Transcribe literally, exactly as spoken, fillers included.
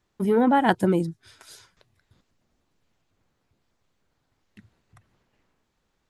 Vi uma barata mesmo.